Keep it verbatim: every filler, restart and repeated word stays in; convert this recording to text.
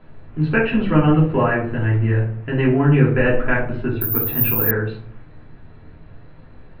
Inspections run on the fly with an idea, and they warn you of bad practices or potential errors.